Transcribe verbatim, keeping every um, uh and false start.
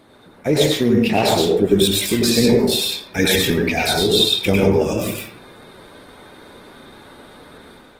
Ice Cream Castle produces three singles: Ice Cream Castles, Jungle Love.